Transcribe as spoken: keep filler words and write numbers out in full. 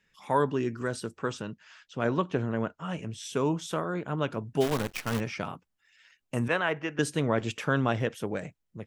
horribly aggressive person. So I looked at her and I went, I am so sorry. I'm like a bull in a china shop. And then I did this thing where I just turned my hips away. I'm like,